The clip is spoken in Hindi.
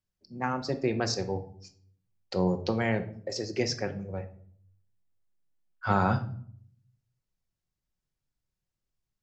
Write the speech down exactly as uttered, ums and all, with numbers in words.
नाम से फेमस है वो। तो तुम्हें ऐसे गेस करनी है भाई। हाँ।